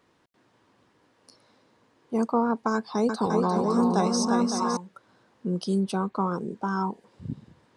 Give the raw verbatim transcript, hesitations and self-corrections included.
有個亞伯喺銅鑼灣第三行唔見左個銀包